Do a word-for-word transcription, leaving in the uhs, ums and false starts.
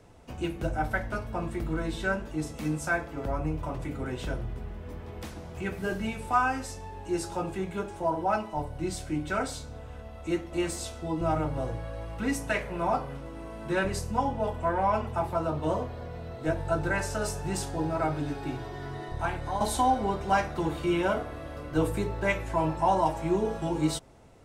if the affected configuration is inside your running configuration. If the device is configured for one of these features, it is vulnerable. Please take note, there is no workaround available that addresses this vulnerability. I also would like to hear the feedback from all of you who is